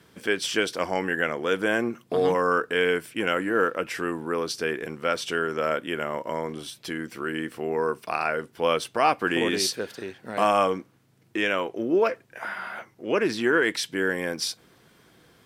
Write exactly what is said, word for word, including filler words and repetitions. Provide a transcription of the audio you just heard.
If it's just a home you're going to live in, mm-hmm. or if, you know, you're a true real estate investor that, you know, owns two, three, four, five plus properties. forty, fifty, right. Um, you know, what, what is your experience